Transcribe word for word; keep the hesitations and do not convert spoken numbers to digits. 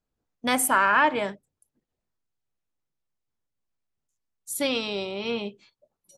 nessa área. Sim.